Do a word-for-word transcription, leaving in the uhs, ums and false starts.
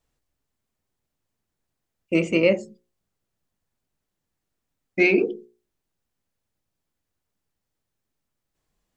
Sí, sí es. Sí.